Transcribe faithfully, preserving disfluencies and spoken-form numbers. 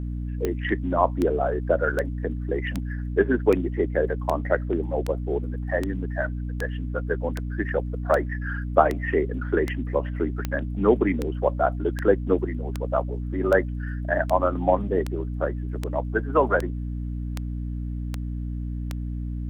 it should not be allowed that are linked to inflation. This is when you take out a contract for your mobile phone and they tell you in the terms and conditions that they're going to push up the price by, say, inflation plus three percent. Nobody knows what that looks like. Nobody knows what that will feel like. Uh, on a Monday, those prices are going up. This is already